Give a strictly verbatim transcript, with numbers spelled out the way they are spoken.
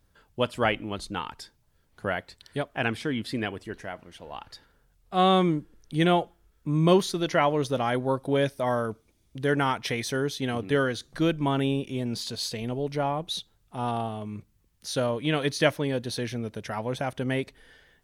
what's right and what's not, correct? Yep. And I'm sure you've seen that with your travelers a lot. Um, you know, most of the travelers that I work with are, they're not chasers. You know, mm-hmm. there is good money in sustainable jobs. Um, so, you know, it's definitely a decision that the travelers have to make.